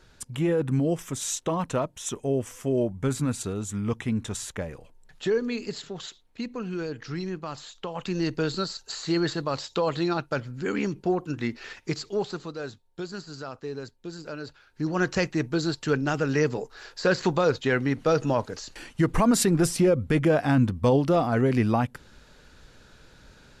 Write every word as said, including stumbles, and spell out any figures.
geared more for startups or for businesses looking to scale? Jeremy, it's for people who are dreaming about starting their business, serious about starting out, but very importantly, it's also for those businesses out there, those business owners who want to take their business to another level. So it's for both, Jeremy, both markets. You're promising this year bigger and bolder. I really like